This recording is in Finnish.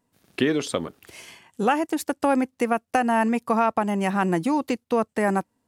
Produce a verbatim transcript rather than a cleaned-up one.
Kiitos samoin. Lähetystä toimittivat tänään Mikko Haapanen ja Hanna Juuti, tuottajana